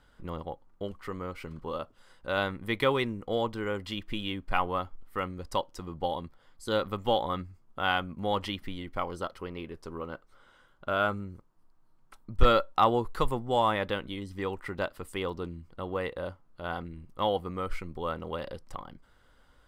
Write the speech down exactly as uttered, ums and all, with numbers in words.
you know, ultra motion blur. Um, they go in order of G P U power from the top to the bottom. So at the bottom, um, more G P U power is actually needed to run it. Um, but I will cover why I don't use the ultra depth of field in a later, um, or the motion blur in a later time.